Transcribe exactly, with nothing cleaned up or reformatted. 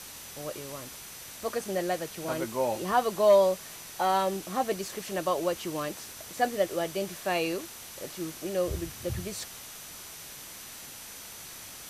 on what you want. Focus on the life that you want. Have a goal. You have a goal. Um, have a description about what you want. Something that will identify you. That you, you know, that will just